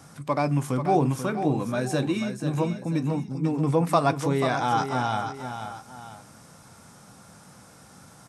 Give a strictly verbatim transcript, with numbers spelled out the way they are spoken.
A temporada não foi boa? Não foi boa, mas ali não vamos, não, não, não vamos falar que foi a... a, a